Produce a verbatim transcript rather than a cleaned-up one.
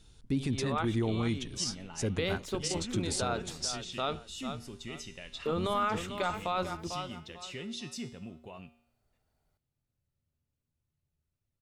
Be content with your wages, said the Baptist to the soldiers. Eu não acho que a fase do